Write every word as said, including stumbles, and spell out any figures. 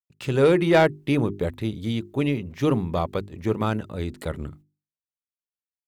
کھلٲڑۍ یا ٹیمہِ پٮ۪ٹھ یِیہِ کُنہِ جرم باپتھ جُرمانہٕ عائد کرنہٕ۔